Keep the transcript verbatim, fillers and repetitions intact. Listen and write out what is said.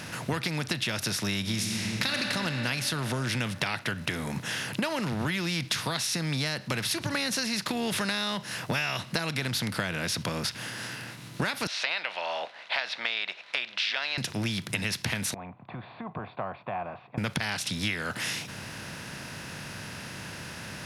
Working with the Justice League, he's kind of become a nicer version of Doctor Doom. No one really trusts him yet, but if Superman says he's cool for now, well, that'll get him some credit, I suppose. Rafa Sandoval has made a giant leap in his penciling to superstar status in the past year.